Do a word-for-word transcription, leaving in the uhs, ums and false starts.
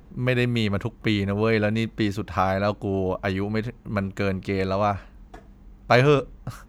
ไม่ได้มีมาทุกปีนะเว้ยแล้วนี่ปีสุดท้ายแล้วกูอายุไม่มันเกินเกณฑ์แล้วว่ะไปเถอะ